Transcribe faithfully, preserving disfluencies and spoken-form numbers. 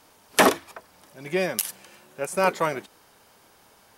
And again, that's not trying to